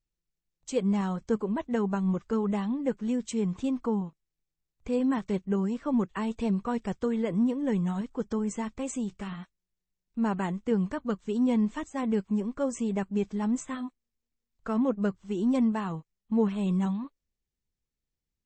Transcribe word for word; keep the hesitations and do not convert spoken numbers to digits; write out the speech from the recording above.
Chuyện nào tôi cũng bắt đầu bằng một câu đáng được lưu truyền thiên cổ. Thế mà tuyệt đối không một ai thèm coi cả tôi lẫn những lời nói của tôi ra cái gì cả. Mà bạn tưởng các bậc vĩ nhân phát ra được những câu gì đặc biệt lắm sao? Có một bậc vĩ nhân bảo, mùa hè nóng.